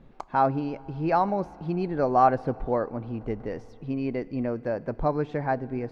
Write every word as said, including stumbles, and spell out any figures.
how he he almost he needed a lot of support when he did this. He needed, you know, the the publisher had to be a